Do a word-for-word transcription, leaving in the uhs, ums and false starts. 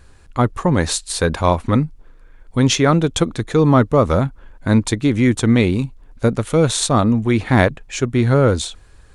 "I promised," said Halfman, "when she undertook to kill my brother and to give you to me, that the first son we had should be hers."